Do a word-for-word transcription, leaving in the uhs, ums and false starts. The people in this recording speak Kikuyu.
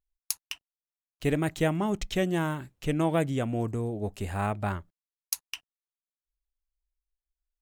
Kĩrĩma kĩa Mount Kenya kĩnogagia mũndũ gũkĩhamba.